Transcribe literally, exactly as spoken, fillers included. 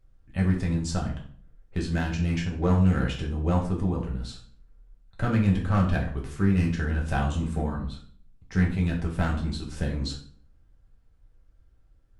everything in sight, his imagination well-nourished in the wealth of the wilderness, coming into contact with free nature in a thousand forms, drinking at the fountains of things.